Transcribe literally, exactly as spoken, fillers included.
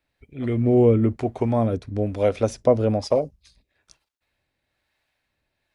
Le mot, euh, le pot commun là et tout. Bon, bref, là, c'est pas vraiment ça.